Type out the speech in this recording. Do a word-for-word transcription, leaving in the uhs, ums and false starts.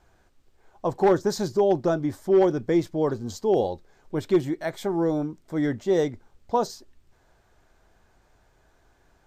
Of course, this is all done before the baseboard is installed, which gives you extra room for your jig, plus